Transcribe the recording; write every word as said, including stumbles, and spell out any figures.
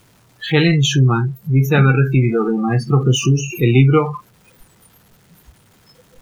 Helen Schuman dice haber recibido del Maestro Jesús el libro